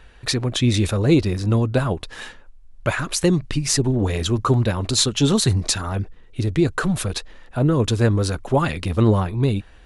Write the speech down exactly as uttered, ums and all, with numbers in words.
Makes it much easier for ladies, no doubt. Perhaps them peaceable ways will come down to such as us in time. It'd be a comfort, I know, to them as are quiet given like me.